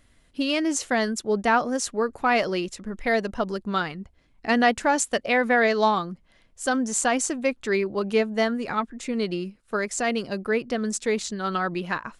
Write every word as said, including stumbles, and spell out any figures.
He and his friends will doubtless work quietly to prepare the public mind, and I trust that ere very long, some decisive victory will give them the opportunity for exciting a great demonstration on our behalf.